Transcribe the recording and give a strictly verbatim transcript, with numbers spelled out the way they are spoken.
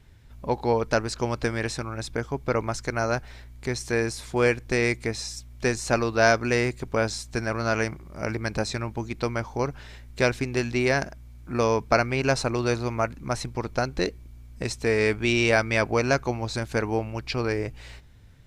o co- tal vez cómo te mires en un espejo, pero más que nada que estés fuerte, que estés saludable, que puedas tener una ali- alimentación un poquito mejor, que al fin del día, lo, para mí la salud es lo mar- más importante. Este, vi a mi abuela como se enfermó mucho